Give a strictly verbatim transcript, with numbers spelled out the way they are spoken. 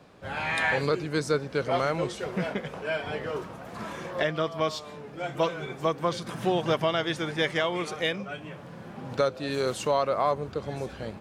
Omdat hij wist dat hij tegen mij moest. En dat was, wat, wat was het gevolg daarvan? Hij wist dat hij tegen jou was en? Dat hij een zware avond tegemoet ging.